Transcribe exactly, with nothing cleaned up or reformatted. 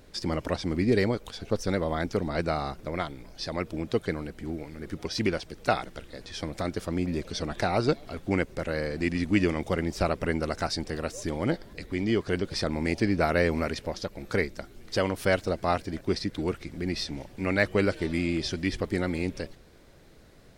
La settimana prossima vi diremo, e questa situazione va avanti ormai da, da un anno. Siamo al punto che non è, più, non è più possibile aspettare, perché ci sono tante famiglie che sono a casa, alcune per dei disguidi devono ancora iniziare a prendere la cassa integrazione, e quindi io credo che sia il momento di dare una risposta concreta. C'è un'offerta da parte di questi turchi, benissimo, non è quella che vi soddisfa pienamente.